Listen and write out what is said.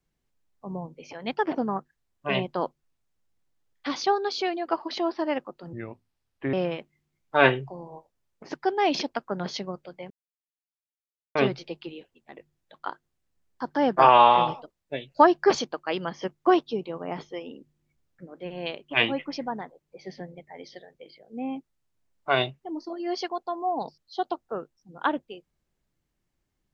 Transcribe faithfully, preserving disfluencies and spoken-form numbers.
思うんですよね。ただその、はい、えっと、多少の収入が保障されることによって、はい、こう少ない所得の仕事で従事できるようになるとか、はい、例えば、えーとはい、保育士とか今すっごい給料が安いので、はい、保育士離れって進んでたりするんですよね。はい、でもそういう仕事も所得、そのある程度